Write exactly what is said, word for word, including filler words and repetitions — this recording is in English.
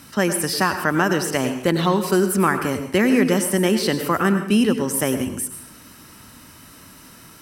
place to shop for Mother's Day, then Whole Foods Market. They're your destination for unbeatable savings.